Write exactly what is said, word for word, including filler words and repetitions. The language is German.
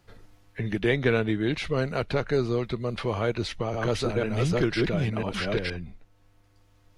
In Gedenken an die Wildschwein-Attacke sollte man vor Heides Sparkasse einen Hinkelstein aufstellen.